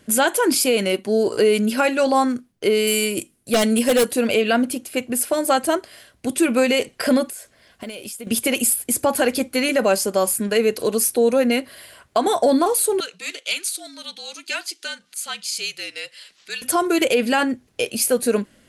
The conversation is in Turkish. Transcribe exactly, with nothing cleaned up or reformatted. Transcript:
Zaten şey ne bu e, Nihal'le olan e, yani Nihal atıyorum evlenme teklif etmesi falan zaten bu tür böyle kanıt hani işte Bihter'e is- ispat hareketleriyle başladı aslında. Evet orası doğru hani ama ondan sonra böyle en sonlara doğru gerçekten sanki şeydi hani böyle tam böyle evlen e, işte atıyorum